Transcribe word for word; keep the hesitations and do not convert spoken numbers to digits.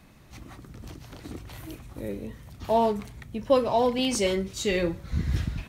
There you go. All you plug all these into